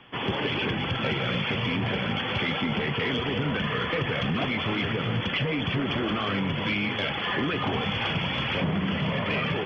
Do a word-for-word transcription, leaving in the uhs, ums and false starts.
A M fifteen ten, K C K K Littleton, Denver, F M ninety-three point seven, K two two nine B X, Liquid.